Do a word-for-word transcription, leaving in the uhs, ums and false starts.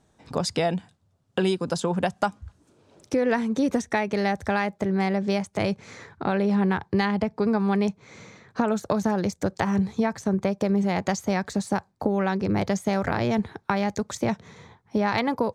koskien liikuntasuhdetta. Kyllä, kiitos kaikille, jotka laitteli meille viestejä. Oli ihana nähdä, kuinka moni halusi osallistua tähän jakson tekemiseen ja tässä jaksossa kuullaankin meidän seuraajien ajatuksia. Ja ennen kuin